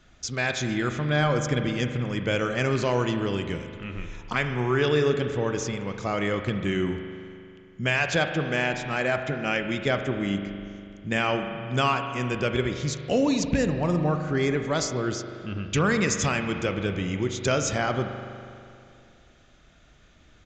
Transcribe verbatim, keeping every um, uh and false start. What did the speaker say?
This match a year from now, it's going to be infinitely better, and it was already really good. Mm-hmm. I'm really looking forward to seeing what Claudio can do match after match, night after night, week after week. Now, not in the W W E. He's always been one of the more creative wrestlers mm-hmm. during his time with W W E, which does have a